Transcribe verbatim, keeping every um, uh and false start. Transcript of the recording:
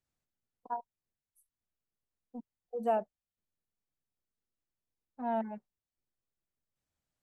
हाँ, हो जाता। हाँ